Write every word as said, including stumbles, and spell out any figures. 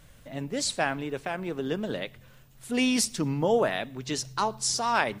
And this family, the family of Elimelech, flees to Moab, which is outside